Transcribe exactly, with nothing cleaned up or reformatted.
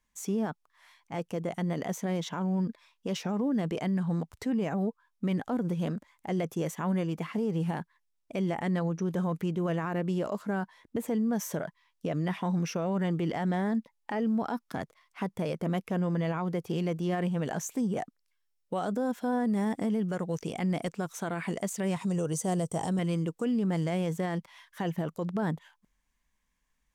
سياق أكد أن الأسرى يشعرون, يشعرون بأنهم اقتلعوا من أرضهم التي يسعون لتحريرها، إلا أن وجودهم في دول عربية أخرى مثل مصر يمنحهم شعورا بالأمان المؤقت حتى يتمكنوا من العودة إلى ديارهم الأصلية. وأضاف نائل البرغوثي أن إطلاق سراح الأسرى يحمل رسالة أمل لكل من لا يزال خلف القضبان،